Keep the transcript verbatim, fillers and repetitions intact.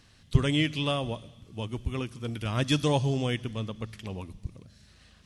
തുടങ്ങിയിട്ടുള്ള വകുപ്പുകളൊക്കെ തന്നെ രാജ്യദ്രോഹവുമായിട്ട് ബന്ധപ്പെട്ടിട്ടുള്ള വകുപ്പുകൾ.